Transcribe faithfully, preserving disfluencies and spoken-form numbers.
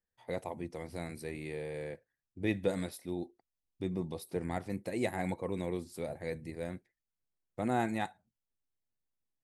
حاجات عبيطة مثلا زي آه، بيض بقى مسلوق، بيض بالبسطرمة، عارف انت اي حاجة، مكرونة، رز بقى، الحاجات دي فاهم. فانا يعني